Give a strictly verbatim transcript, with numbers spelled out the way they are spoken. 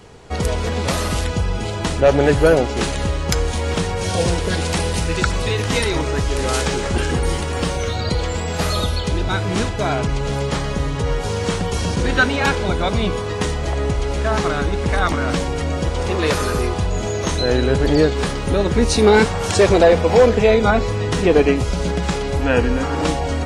Da menos balanço. Ele queria isso aqui, eu acho. Ele vai comigo, cara. Vem da minha conta, joga em câmera, ali câmera. Quem leva dele? É, ele leva ele. Não, de politie maar. Zeg maar dat je gewoon krijgt, maar. Hier dat ding. Nee, die leva.